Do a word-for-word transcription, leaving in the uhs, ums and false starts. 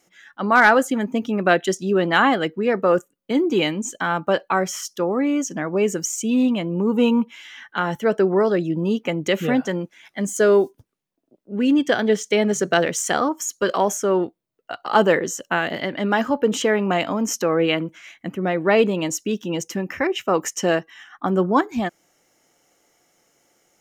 Amar, I was even thinking about just you and I, like we are both Indians, uh, but our stories and our ways of seeing and moving uh, throughout the world are unique and different. Yeah. And, and so we need to understand this about ourselves, but also others. Uh, and, and my hope in sharing my own story and, and through my writing and speaking is to encourage folks to, on the one hand,